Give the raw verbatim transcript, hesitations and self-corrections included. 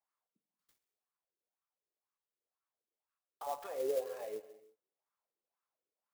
哦，对对对。